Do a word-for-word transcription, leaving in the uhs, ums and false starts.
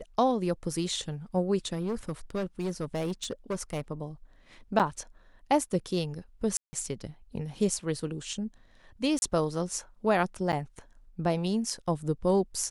all the opposition of which a youth of twelve years of age was capable. But, as the king persisted in his resolution, these proposals were at length, by means of the Pope's